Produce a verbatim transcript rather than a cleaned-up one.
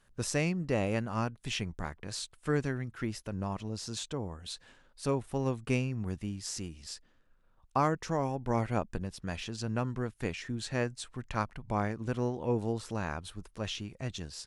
The same day, an odd fishing practice further increased the Nautilus's stores, so full of game were these seas. Our trawl brought up in its meshes a number of fish whose heads were topped by little oval slabs with fleshy edges.